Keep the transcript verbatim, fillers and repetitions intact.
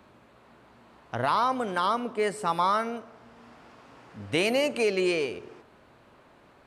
राम नाम के समान देने के लिए